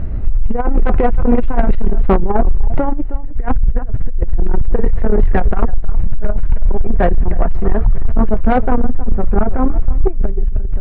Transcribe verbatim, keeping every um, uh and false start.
ziarnka piasku mieszają się ze sobą, to mi są piaski zasypiecie na cztery strony świata, teraz z tą intencją właśnie. Co zaplatam, zaplatam i będzie